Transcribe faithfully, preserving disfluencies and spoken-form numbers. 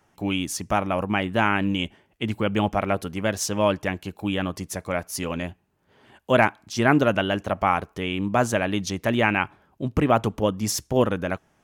cui si parla ormai da anni e di cui abbiamo parlato diverse volte anche qui a Notizia Colazione. Ora, girandola dall'altra parte, in base alla legge italiana, un privato può disporre della